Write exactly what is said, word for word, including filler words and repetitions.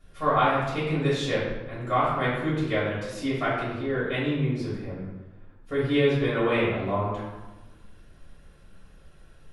For I have taken this ship, and got my crew together to see if I can hear any news of him, for he has been away a long time.